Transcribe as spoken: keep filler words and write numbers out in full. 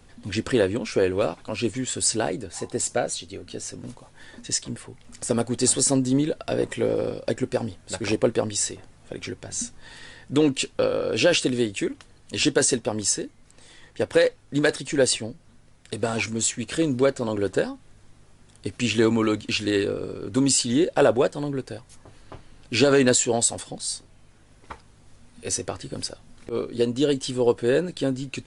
Donc j'ai pris l'avion, je suis allé le voir. Quand j'ai vu ce slide, cet espace, j'ai dit ok, c'est bon, quoi. C'est ce qu'il me faut. Ça m'a coûté soixante-dix mille avec le, avec le permis, parce que j'ai pas le permis C. Il fallait que je le passe. Donc euh, j'ai acheté le véhicule, et j'ai passé le permis C. Puis après, l'immatriculation, eh ben, je me suis créé une boîte en Angleterre, et puis je l'ai homologué, je l'ai euh, domicilié à la boîte en Angleterre. J'avais une assurance en France, et c'est parti comme ça. Il euh, y a une directive européenne qui indique que